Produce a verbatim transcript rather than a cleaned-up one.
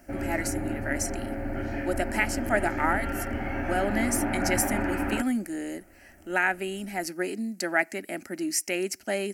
Patterson University. With a passion for the arts, wellness, and just simply feeling good, Lavigne has written, directed, and produced stage plays